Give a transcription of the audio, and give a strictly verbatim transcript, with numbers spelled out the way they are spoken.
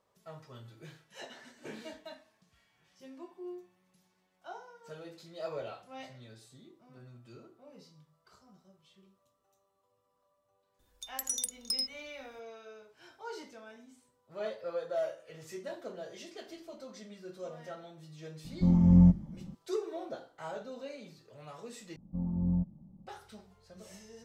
un point deux. J'aime beaucoup. Oh. Ça doit être Kimi. Ah voilà, ouais. Kimi aussi, oh. De nous deux. Oh, j'ai une grande robe jolie. Ah, ça c'était une B D. Euh... Oh, j'étais en Alice. Ouais, ouais, bah, c'est dingue comme là. Juste la petite photo que j'ai mise de toi à ouais. l'enterrement de vie de jeune fille. Mais tout le monde a adoré. On a reçu des. Partout. Ça me...